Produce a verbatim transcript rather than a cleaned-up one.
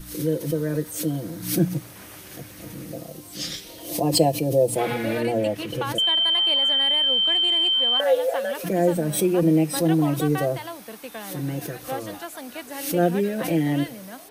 the, the rabbit sing. Watch after this. I don't know where I can take it. Guys, I'll see you in the next one when I do the, the makeup. Love you and